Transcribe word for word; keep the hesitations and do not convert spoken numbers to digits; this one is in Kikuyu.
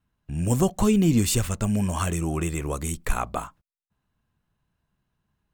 Muthoko-inĩ irio cia bata mũno harĩ rũrĩrĩ rwa Gĩikamba.